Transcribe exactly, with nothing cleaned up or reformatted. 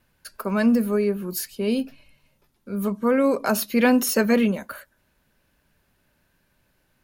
Z Komendy Wojewódzkiej w Opolu aspirant Seweryniak.